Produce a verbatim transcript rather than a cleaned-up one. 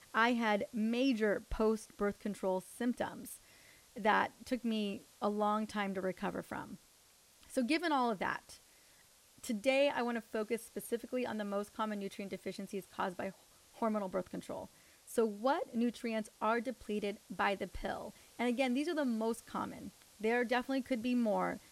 I had major post-birth control symptoms that took me a long time to recover from. So given all of that, today I want to focus specifically on the most common nutrient deficiencies caused by hormonal birth control. So what nutrients are depleted by the pill? And again, these are the most common. There definitely could be more,